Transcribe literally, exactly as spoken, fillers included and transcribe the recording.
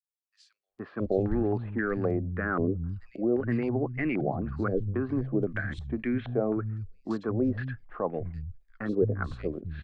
The simple rules here laid down will enable anyone who has business with a bank to do so with the least trouble and with absolute